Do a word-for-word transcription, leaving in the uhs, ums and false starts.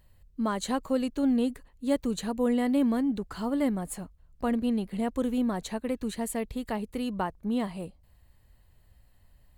माझ्या खोलीतून निघ या तुझ्या बोलण्याने मन दुखावलंय माझं, पण मी निघण्यापूर्वी माझ्याकडे तुझ्यासाठी काहीतरी बातमी आहे.